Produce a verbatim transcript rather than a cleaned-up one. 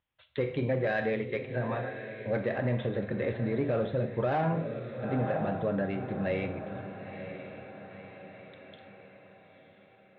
checking aja, daily checking sama pengerjaan yang bisa kerjain sendiri. Kalau misalnya kurang, nanti minta bantuan dari tim lain gitu.